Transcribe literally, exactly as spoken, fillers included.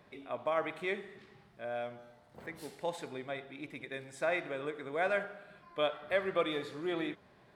A barbecue. Um, I think we'll possibly might be eating it inside by the look of the weather, but everybody is really